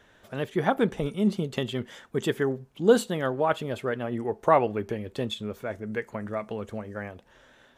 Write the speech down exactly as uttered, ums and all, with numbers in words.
And if you have been paying any attention, which if you're listening or watching us right now, you are probably paying attention to the fact that Bitcoin dropped below twenty grand.